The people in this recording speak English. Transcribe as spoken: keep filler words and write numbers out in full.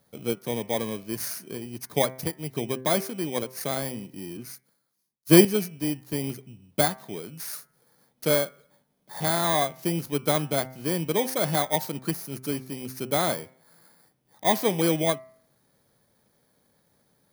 that's on the bottom of this. It's quite technical, but basically what it's saying is Jesus did things backwards to how things were done back then, but also how often Christians do things today. Often we'll want